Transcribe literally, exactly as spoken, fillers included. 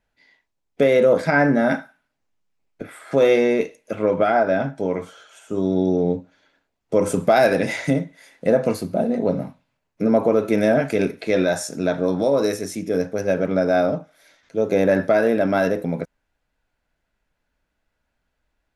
pero Hannah fue robada por su, por su padre. ¿Era por su padre? Bueno, no me acuerdo quién era, que, que las, la robó de ese sitio después de haberla dado. Creo que era el padre y la madre, como que